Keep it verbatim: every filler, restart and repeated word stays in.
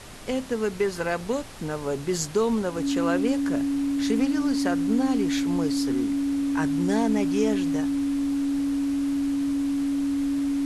Этого безработного, бездомного человека шевелилась одна лишь мысль, одна надежда.